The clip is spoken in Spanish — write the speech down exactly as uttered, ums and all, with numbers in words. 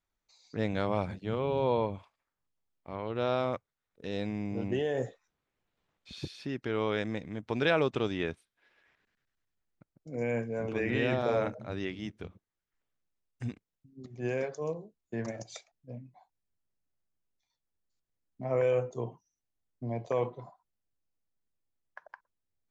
Venga, va. Yo ahora El en... diez. Sí, pero eh, me, me pondré al otro diez. Eh, Me el pondré a, Dieguito, a Dieguito. Diego y Messi. Venga, a ver tú, me toca.